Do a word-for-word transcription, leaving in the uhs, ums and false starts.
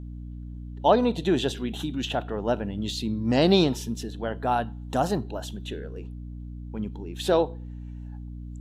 all you need to do is just read Hebrews chapter eleven, and you see many instances where God doesn't bless materially when you believe. So